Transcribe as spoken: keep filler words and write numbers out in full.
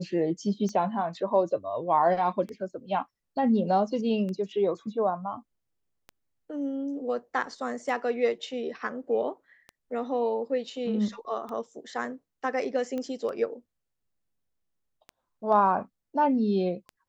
就是继续想想之后怎么玩儿呀，或者说怎么样。那你呢？最近就是有出去玩吗？嗯，我打算下个月去韩国，然后会去嗯，首尔和釜山，大概一个星期左右。哇，那你